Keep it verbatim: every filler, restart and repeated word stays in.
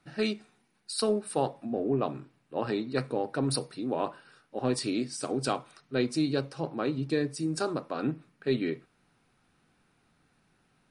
希蘇霍姆林攞起一個金屬片話：我開始搜集嚟自日托米爾嘅戰爭物品，譬如